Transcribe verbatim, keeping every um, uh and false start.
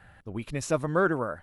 The weakness of a murderer.